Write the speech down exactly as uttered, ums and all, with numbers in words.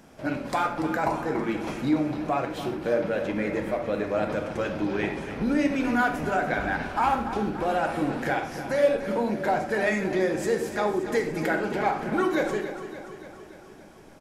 În patul castelului e un parc superb, dragii mei, de fapt o adevărată pădure. Nu e minunat, draga mea? Am cumpărat un castel, un castel englezesc autentic, așa ceva. Nu găsesc.